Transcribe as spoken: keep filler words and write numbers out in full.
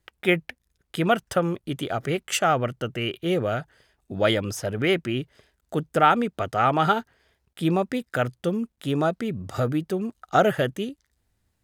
kit किमर्थम् इति अपेक्षा वर्तते एव वयं सर्वेपि कुत्रामि पतामः किमपि कर्तुं किमपि भवितुम् अर्हति